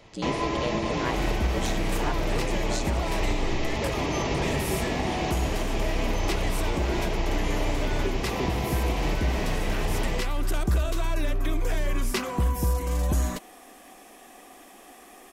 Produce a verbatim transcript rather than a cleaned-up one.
Do you think anything I accomplished is happening to yourself? Stay on top cause I let them haters know.